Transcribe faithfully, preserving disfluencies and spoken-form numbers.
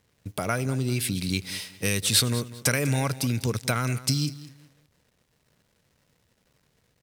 imparare i nomi dei figli. Eh, ci sono tre morti importanti